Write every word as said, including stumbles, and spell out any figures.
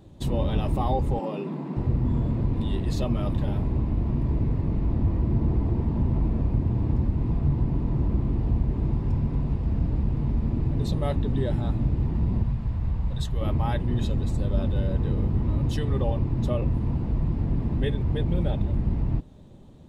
eller farveforhold i, i så mørkt her. Det er så mørkt det bliver her. Og det skulle være meget lysere, hvis det havde været det var tyve minutter over tolv. Midt, midt midnat.